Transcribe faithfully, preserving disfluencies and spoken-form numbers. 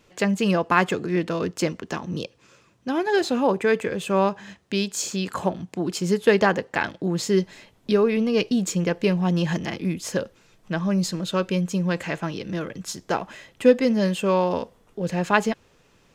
将近有八九个月都见不到面。然后那个时候我就会觉得说，比起恐怖，其实最大的感悟是，由于那个疫情的变化你很难预测，然后你什么时候边境会开放也没有人知道，就会变成说我才发现